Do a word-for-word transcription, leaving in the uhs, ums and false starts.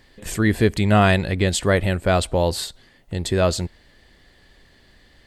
three fifty-nine against right-hand fastballs in two thousand.